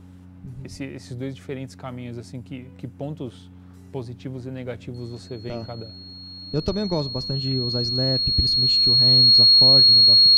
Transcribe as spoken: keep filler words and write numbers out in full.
Uhum. Esse, esses dois diferentes caminhos, assim, que, que pontos positivos e negativos você vê tá. em cada... Eu também gosto bastante de usar slap, principalmente two hands, acorde no baixo